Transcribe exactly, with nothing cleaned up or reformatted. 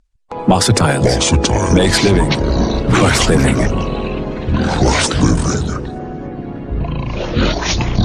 Master Tiles. Master Tiles makes living worth living. Worth living.